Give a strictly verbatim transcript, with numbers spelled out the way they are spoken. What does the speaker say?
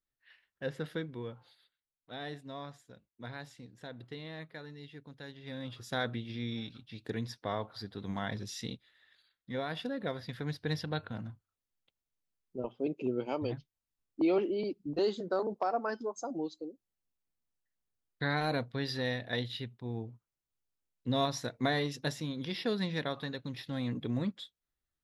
Essa foi boa. Mas, nossa, mas assim, sabe, tem aquela energia contagiante, sabe, de, de grandes palcos e tudo mais, assim. Eu acho legal, assim, foi uma experiência bacana, Não, foi incrível, né? realmente. E, eu, e desde então não para mais de lançar música, né? Cara, pois é, aí tipo, nossa, mas assim, de shows em geral tu ainda continua indo muito?